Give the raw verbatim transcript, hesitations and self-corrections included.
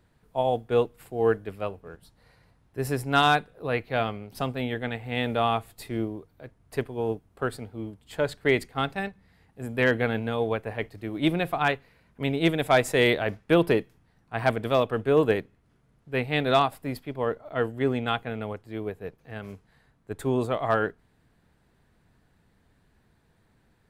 all built for developers. This is not like um, something you're going to hand off to a typical person who just creates content. They're going to know what the heck to do. Even if I, I mean, even if I say I built it, I have a developer build it, they hand it off, these people are, are really not going to know what to do with it. Um, the tools are, are